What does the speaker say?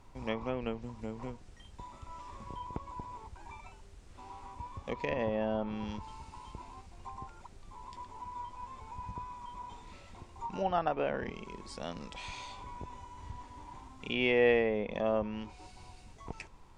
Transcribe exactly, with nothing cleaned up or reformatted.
No, no, no, no, no, no. Okay, um... more nana berries, and... Yay, um...